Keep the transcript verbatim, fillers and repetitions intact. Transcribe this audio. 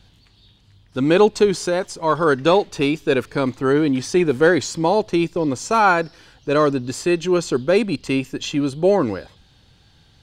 The middle two sets are her adult teeth that have come through, and you see the very small teeth on the side that are the deciduous or baby teeth that she was born with.